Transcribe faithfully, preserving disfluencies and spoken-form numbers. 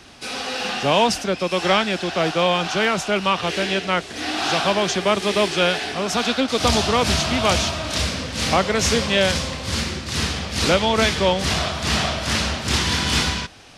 Za ostre to dogranie tutaj do Andrzeja Stelmacha. Ten jednak zachował się bardzo dobrze. Na zasadzie tylko to mógł robić. Śliwacz agresywnie lewą ręką.